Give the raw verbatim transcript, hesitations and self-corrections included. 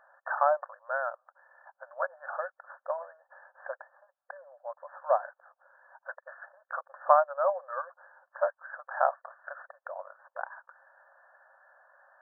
kindly man, and when he heard the story, said he'd do what was right, and if he couldn't find an owner, Jack should have the fifty dollars back.